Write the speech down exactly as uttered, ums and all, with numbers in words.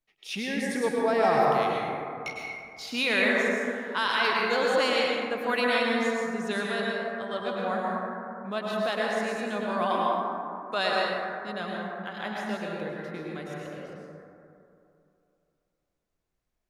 Cheers to a playoff game. Cheers. Uh, I will say the forty-niners deserve it a little bit more. Much better season overall. But, you know, I'm still going to give it to my Steelers.